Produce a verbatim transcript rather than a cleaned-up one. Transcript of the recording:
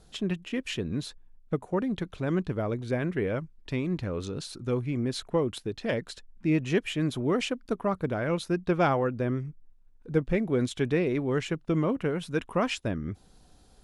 Ancient Egyptians, according to Clement of Alexandria, Taine tells us, though he misquotes the text, the Egyptians worshipped the crocodiles that devoured them. The penguins today worship the motors that crush them.